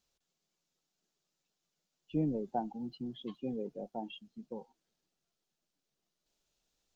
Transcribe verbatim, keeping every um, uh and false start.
军委办公厅是军委的办事机构。